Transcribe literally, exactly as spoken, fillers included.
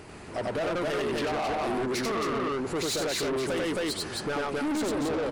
a better paid job in return for sexual favors. Now, here's a